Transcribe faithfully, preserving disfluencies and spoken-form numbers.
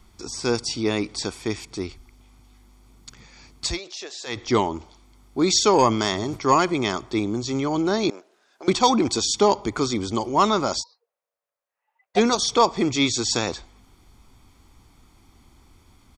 thirty-eight to fifty. "Teacher," said John, "we saw a man driving out demons in your name, and we told him to stop because he was not one of us." "Do not stop him," Jesus said.